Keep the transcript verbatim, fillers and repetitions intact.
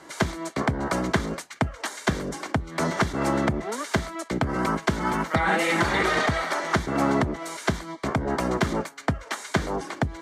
Friday night.